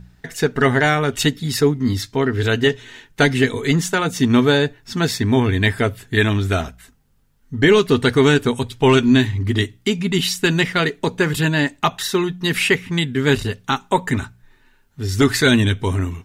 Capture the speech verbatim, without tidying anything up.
Akce prohrála třetí soudní spor v řadě, takže o instalaci nové jsme si mohli nechat jenom zdát. Bylo to takovéto odpoledne, kdy i když jste nechali otevřené absolutně všechny dveře a okna, vzduch se ani nepohnul.